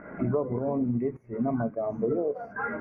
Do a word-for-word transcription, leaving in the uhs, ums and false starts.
i Babuloni ndetse n'amagambo yose